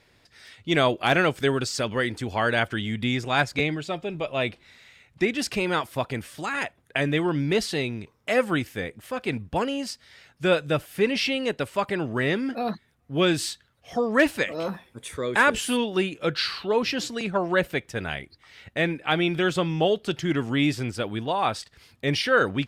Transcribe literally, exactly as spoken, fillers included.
you know, I don't know if they were just celebrating too hard after U D's last game or something, but like they just came out fucking flat and they were missing everything. Fucking Bunnies, the the finishing at the fucking rim uh, was horrific. Uh, atrocious. Absolutely atrociously horrific tonight. And I mean, there's a multitude of reasons that we lost. And sure, we